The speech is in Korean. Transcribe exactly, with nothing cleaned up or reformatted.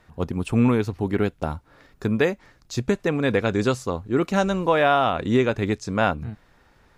어디 뭐 종로에서 보기로 했다. 근데 집회 때문에 내가 늦었어. 이렇게 하는 거야 이해가 되겠지만 음.